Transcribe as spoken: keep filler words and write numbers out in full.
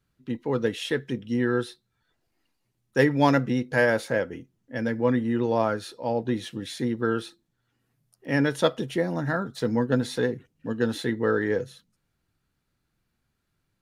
before they shifted gears. They want to be pass heavy, and they want to utilize all these receivers. And it's up to Jalen Hurts, and we're going to see. We're going to see where he is.